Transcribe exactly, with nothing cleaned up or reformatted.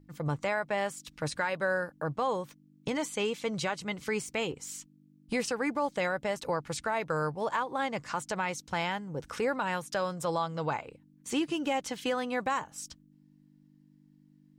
from a therapist, prescriber, or both in a safe and judgment-free space. Your Cerebral therapist or prescriber will outline a customized plan with clear milestones along the way, so you can get to feeling your best.